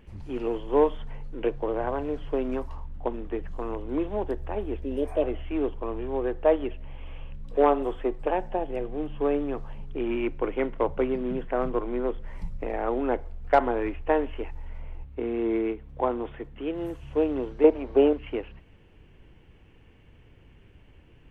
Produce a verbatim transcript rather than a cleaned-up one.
y los dos recordaban el sueño con, de, con los mismos detalles, muy parecidos, con los mismos detalles. Cuando se trata de algún sueño, y por ejemplo, papá y el niño estaban dormidos eh, a una cama de distancia, eh, cuando se tienen sueños de vivencias